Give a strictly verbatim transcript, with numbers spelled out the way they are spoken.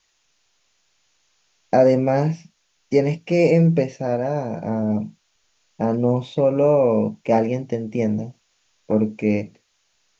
Además, tienes que empezar a, a, a no solo que alguien te entienda, porque